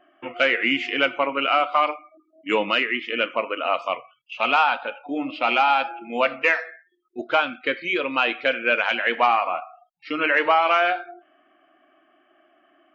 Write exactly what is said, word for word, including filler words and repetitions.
يعيش إلى الفرض الآخر، يوم ما يعيش إلى الفرض الآخر. صلاة تكون صلاة مودع، وكان كثير ما يكرر هالعبارة. شنو العبارة؟